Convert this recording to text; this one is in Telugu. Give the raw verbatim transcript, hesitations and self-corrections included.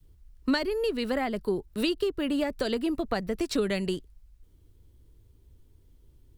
మరిన్ని వివరాలకు వికీపీడియా తొలగింపు పద్ధతి చూడండి.